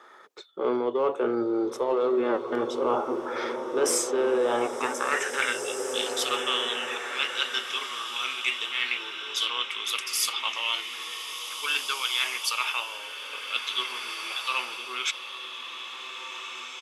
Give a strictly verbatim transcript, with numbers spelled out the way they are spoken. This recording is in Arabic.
الموضوع كان صعب أوي يعني بصراحة، بس يعني كان ساعتها ال بصراحة الحكومات أدّت دور مهم جدًا يعني والوزارات ووزارة الصحة طبعًا، كل الدول يعني بصراحة أدّوا دور محترم ودور يُشكر.